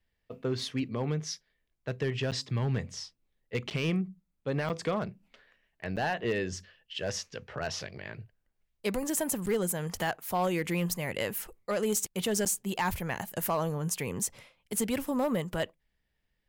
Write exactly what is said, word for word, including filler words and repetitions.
those sweet moments that they're just moments. It came, but now it's gone. And that is just depressing, man. It brings a sense of realism to that follow your dreams narrative, or at least it shows us the aftermath of following one's dreams. It's a beautiful moment, but